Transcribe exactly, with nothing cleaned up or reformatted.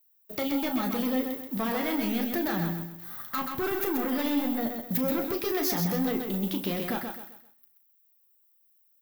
ഹോട്ടലിന്റെ മതിലുകൾ വളരെ നേർത്തതാണ്. അപ്പുറത്തെ മുറികളിൽ നിന്ന് വെറുപ്പിക്കുന്ന ശബ്ദങ്ങൾ എനിക്ക് കേൾക്കാം.